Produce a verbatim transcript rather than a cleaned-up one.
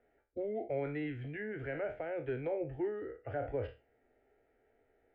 où on est venu vraiment faire de nombreux rapprochements.